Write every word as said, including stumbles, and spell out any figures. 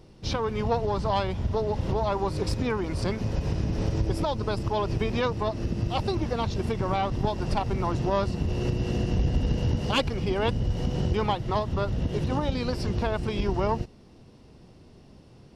Showing you what was I what, what I was experiencing. It's not the best quality video, but I think you can actually figure out what the tapping noise was. I can hear it, you might not, but if you really listen carefully, you will.